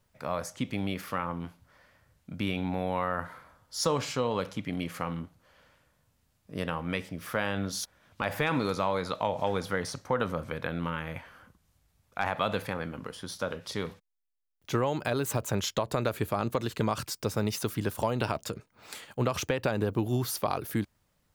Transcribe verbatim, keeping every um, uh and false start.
oh, it's keeping me from being more social or keeping me from, you know, making friends. My family was always always very supportive of it, and my I have other family members who stutter too. Jerome Ellis hat sein Stottern dafür verantwortlich gemacht, dass er nicht so viele Freunde hatte. Und auch später in der Berufswahl fühlt